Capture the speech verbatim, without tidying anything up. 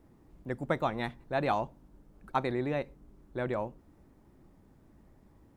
เดี๋ยวกูไปก่อนไงแล้วเดี๋ยวอัปเดตเรื่อยๆแล้วเดี๋ยว